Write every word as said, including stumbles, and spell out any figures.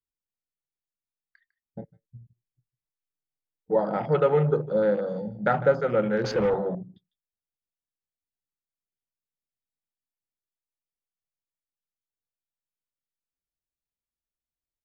وحوده بندق آه، ده اعتزل ولا لسه موجود؟